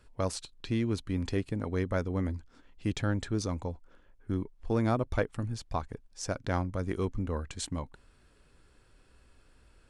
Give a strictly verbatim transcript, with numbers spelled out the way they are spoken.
Whilst tea was being taken away by the women, he turned to his uncle, who, pulling out a pipe from his pocket, sat down by the open door to smoke.